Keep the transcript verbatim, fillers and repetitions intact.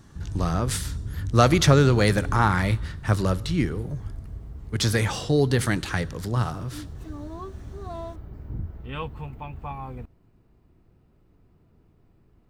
Love. Love each other the way that I have loved you, which is a whole different type of love.